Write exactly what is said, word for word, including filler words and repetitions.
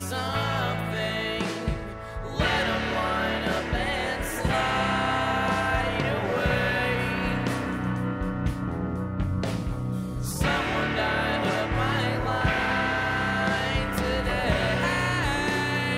something. Let them line up and slide away. Someone died of my line today.